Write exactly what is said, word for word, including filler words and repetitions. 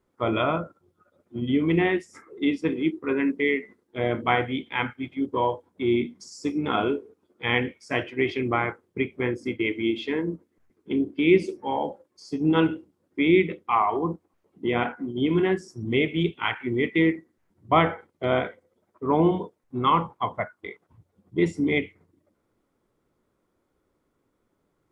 color. Luminance is represented uh, by the amplitude of a signal and saturation by frequency deviation. In case of signal fade out, yeah, luminance may be attenuated, but uh, chrome not affected. This may